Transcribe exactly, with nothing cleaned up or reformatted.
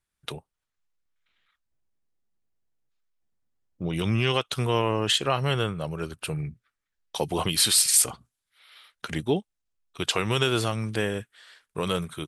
또, 뭐, 육류 같은 거 싫어하면은 아무래도 좀 거부감이 있을 수 있어. 그리고 그 젊은 애들 상대로는 그